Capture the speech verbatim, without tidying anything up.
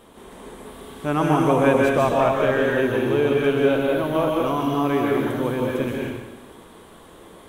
Then I'm going to go ahead and stop right there and leave a little bit of that. You know what? No, I'm not either. I'm going to go ahead and finish it.